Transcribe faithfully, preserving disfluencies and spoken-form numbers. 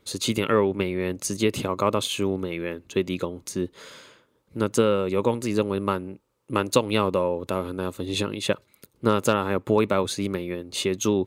十七点二五美元直接调高到十五美元最低工资。那这油工自己认为蛮蛮重要的哦，我待会跟大家分享一下。那再来还有拨一百五十亿美元协助